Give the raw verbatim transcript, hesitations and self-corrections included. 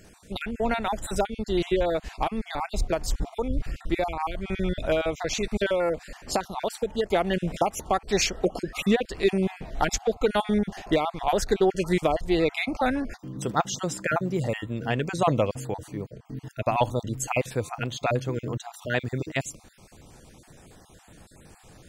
Anwohnern auch zusammen, die hier am Johannesplatz wohnen. Wir haben äh, verschiedene Sachen ausprobiert. Wir haben den Platz praktisch okkupiert, in Anspruch genommen. Wir haben ausgelotet, wie weit wir hier gehen können. Zum Abschluss gaben die Helden eine besondere Vorführung. Aber auch war die Zeit für Veranstaltungen unter freiem Himmel erst